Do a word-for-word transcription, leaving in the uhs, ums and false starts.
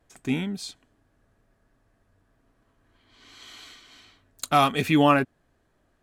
themes. Um, if you want to